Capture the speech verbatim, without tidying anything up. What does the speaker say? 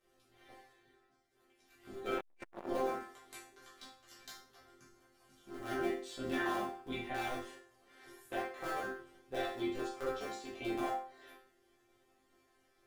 Alright, so now we have that curve that we just purchased. It came up